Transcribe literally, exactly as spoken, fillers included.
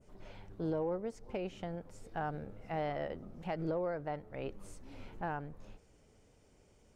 Lower risk patients um, uh, had lower event rates. Um,